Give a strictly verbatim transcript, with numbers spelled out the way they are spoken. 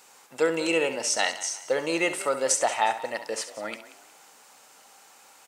they're needed in a sense. They're needed for this to happen at this point.